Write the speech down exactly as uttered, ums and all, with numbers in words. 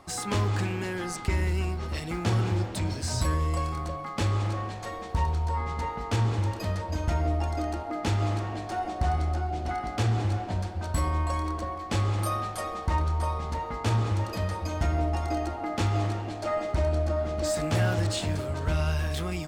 Smoke and mirrors game, anyone would do the same. So now that you've arrived, well, you